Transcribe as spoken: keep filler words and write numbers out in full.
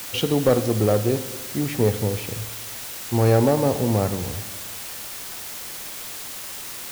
Szedł bardzo blady i uśmiechnął się. Moja mama umarła.